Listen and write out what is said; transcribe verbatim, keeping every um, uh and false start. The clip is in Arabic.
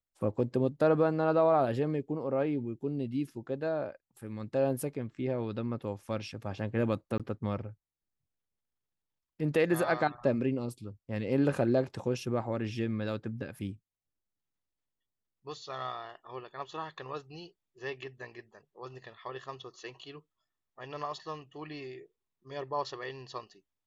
فكنت مضطر بقى ان انا ادور على جيم يكون قريب ويكون نضيف وكده في المنطقة اللي انا ساكن فيها، وده ما توفرش، فعشان كده بطلت اتمرن. انت ايه اللي زقك على آه التمرين اصلا؟ يعني ايه اللي خلاك تخش بقى حوار الجيم ده وتبدأ فيه؟ بص، انا هقول لك، انا بصراحه كان وزني زايد جدا جدا، وزني كان حوالي خمسة وتسعين كيلو، مع ان انا اصلا طولي مية وأربعة وسبعين سنتي.